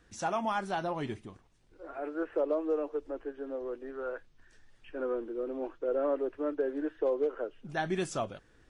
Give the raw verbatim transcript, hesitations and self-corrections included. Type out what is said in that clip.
سلام و عرض ادب آقای دکتر. عرض سلام دارم خدمت جناب عالی و شنوندگان محترم. البته من دبیر سابق هستم. دبیر سابق.